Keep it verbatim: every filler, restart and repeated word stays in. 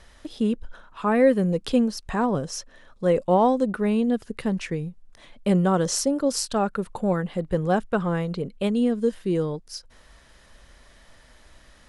A heap higher than the king's palace lay all the grain of the country, and not a single stalk of corn had been left behind in any of the fields.